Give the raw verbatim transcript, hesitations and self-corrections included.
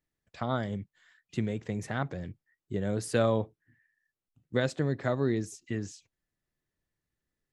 time to make things happen, you know? So rest and recovery is, is